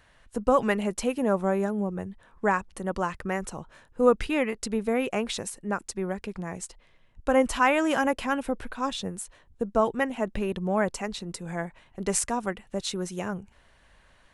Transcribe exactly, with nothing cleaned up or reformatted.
The boatman had taken over a young woman, wrapped in a black mantle, who appeared to be very anxious not to be recognized. But entirely on account of her precautions, the boatman had paid more attention to her and discovered that she was young.